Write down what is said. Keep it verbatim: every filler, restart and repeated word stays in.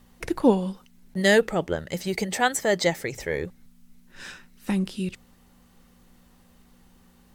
The call. No problem. If you can transfer Jeffrey through. Thank you.